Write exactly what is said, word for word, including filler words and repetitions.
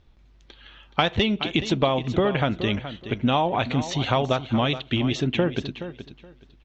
I think it's about bird hunting, but now I can see how that might be misinterpreted.